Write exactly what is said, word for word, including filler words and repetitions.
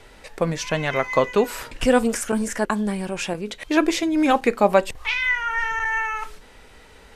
Pomieszczenia dla kotów. Kierownik schroniska Anna Jaroszewicz. I żeby się nimi opiekować.